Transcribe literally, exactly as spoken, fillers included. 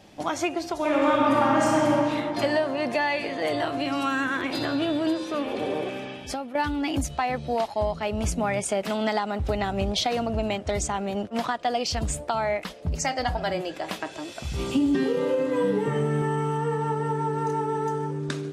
O kasi gusto ko lang mapapasa. I love you guys. I love you, ma. I love you, bunso. Sobrang na-inspire po ako kay Miss Morissette nung nalaman po namin siya yung magme-mentor sa amin. Mukha talaga siyang star. Excited ako marinig ka, katang to.